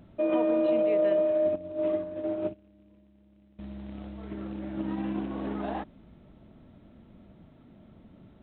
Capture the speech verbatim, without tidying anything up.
hoping to do this.